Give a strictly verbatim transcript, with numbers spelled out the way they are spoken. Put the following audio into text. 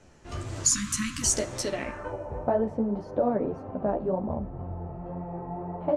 So take a step today by listening to stories about your mom.